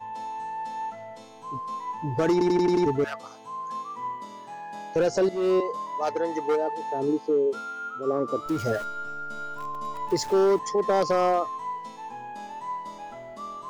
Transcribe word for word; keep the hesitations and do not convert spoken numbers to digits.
बड़ी बोया कहा। दरअसल ये बादरंज बोया की फैमिली से बिलोंग करती है। इसको छोटा सा